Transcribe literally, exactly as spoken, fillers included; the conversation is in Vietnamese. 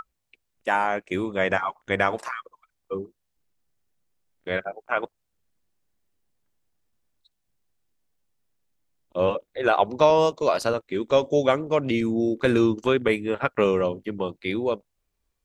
Cha kiểu ngày nào ngày nào cũng thao. Ừ, ngày nào cũng thao. Ờ, ấy là ông có có gọi sao ta? Kiểu có cố gắng có điều cái lương với bên hát rờ rồi nhưng mà kiểu